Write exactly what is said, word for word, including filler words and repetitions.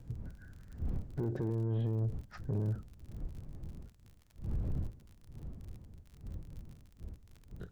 Eu teria magia, se calhar.